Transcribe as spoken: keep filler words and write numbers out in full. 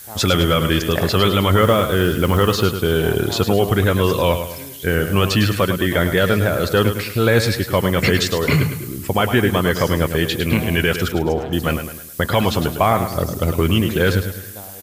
Så lader vi være med det i stedet for. Så vel, lad mig høre dig, øh, lad mig høre dig sætte, øh, sætte nogle ord på det her med, og øh, nu har jeg teaset for det en del gange. Det er den her, altså det er jo den klassiske coming of age story. For mig bliver det ikke meget mere coming of age end, end et efterskoleår, fordi man, man kommer som et barn, der har gået niende klasse,